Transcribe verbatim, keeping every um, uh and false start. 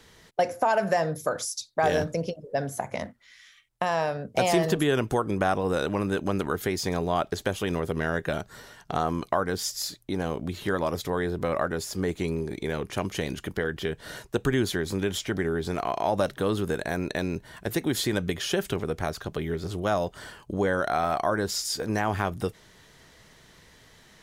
like thought of them first rather yeah. than thinking of them second. Um, that and, seems to be an important battle, that one of the one that we're facing a lot, especially in North America. Um, artists, you know, we hear a lot of stories about artists making, you know, chump change compared to the producers and the distributors and all that goes with it. And and I think we've seen a big shift over the past couple of years as well, where uh, artists now have the